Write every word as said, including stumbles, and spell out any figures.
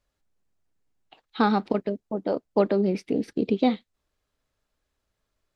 हाँ हाँ, photo photo photo भेजती हूँ उसकी, ठीक है।